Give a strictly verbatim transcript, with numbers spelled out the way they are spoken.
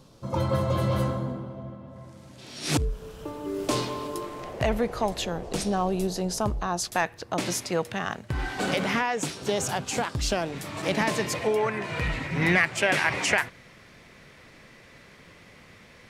Every culture is now using some aspect of the steel pan. It has this attraction. It has its own natural attraction.